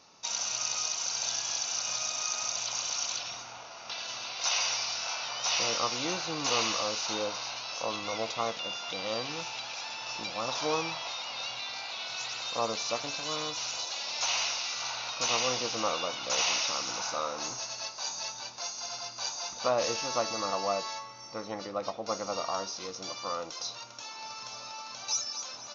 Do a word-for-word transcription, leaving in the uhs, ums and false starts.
And I'll be using um, R C S on normal type again. The last one. Or the second to last. Because I want to give them out legendary sometime in the sun. But it's just like no matter what, there's going to be like a whole bunch of other R C S in the front.